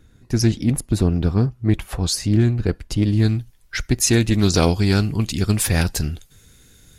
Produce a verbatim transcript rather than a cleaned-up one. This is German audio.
die sich insbesondere mit fossilen Reptilien, speziell Dinosauriern und ihren Fährten